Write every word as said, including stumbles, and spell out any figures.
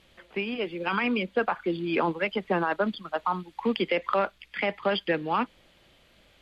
J'ai vraiment aimé ça parce que j'ai, on dirait que c'est un album qui me ressemble beaucoup, qui était pro, très proche de moi.